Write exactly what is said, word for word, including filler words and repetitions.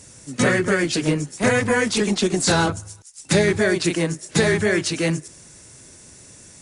Peri Peri chicken, Peri Peri chicken, chicken stop. Peri Peri chicken, Peri Peri chicken.